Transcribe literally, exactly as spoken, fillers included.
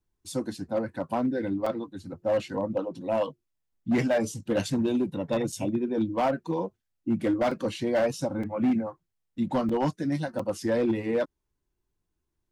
Eso que se estaba escapando era el barco que se lo estaba llevando al otro lado. Y es la desesperación de él de tratar de salir del barco y que el barco llegue a ese remolino. Y cuando vos tenés la capacidad de leer